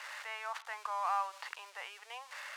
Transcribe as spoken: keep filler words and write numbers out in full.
They often go out in the evening.